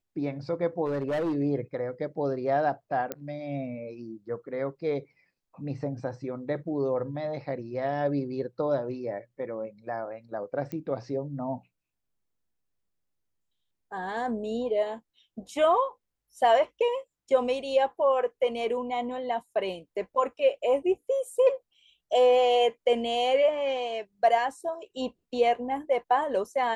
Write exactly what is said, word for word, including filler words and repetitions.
pienso que podría vivir, creo que podría adaptarme y yo creo que mi sensación de pudor me dejaría vivir todavía, pero en la, en la otra situación no. Ah, mira, yo, ¿sabes qué? Yo me iría por tener un ano en la frente, porque es difícil eh, tener eh, brazos y piernas de palo. O sea,